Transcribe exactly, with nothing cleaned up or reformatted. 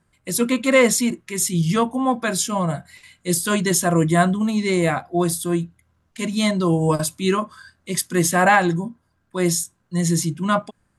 ¿Eso qué quiere decir? Que si yo como persona estoy desarrollando una idea o estoy queriendo o aspiro expresar algo, pues necesito un apoyo